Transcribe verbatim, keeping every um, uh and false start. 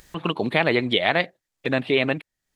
nó cũng khá là dân dã đấy. Cho nên khi em đến